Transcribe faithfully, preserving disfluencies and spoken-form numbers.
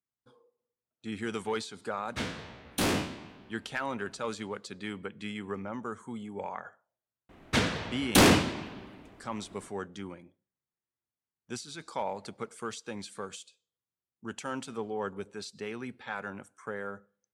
Do you hear the voice of God? Your calendar tells you what to do, but do you remember who you are? Being comes before doing. This is a call to put first things first. Return to the Lord with this daily pattern of prayer